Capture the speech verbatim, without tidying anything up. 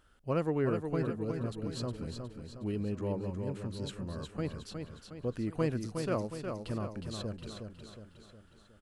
Whatever we are acquainted with must be something. We may draw wrong inferences from our acquaintance, but the acquaintance itself cannot be deceptive.